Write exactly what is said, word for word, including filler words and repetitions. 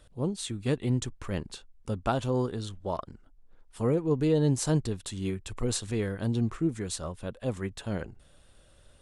Once you get into print, the battle is won, for it will be an incentive to you to persevere and improve yourself at every turn.